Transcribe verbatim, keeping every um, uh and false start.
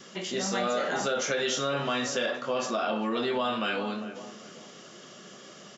it's a it's a traditional mindset cause like I would really want my own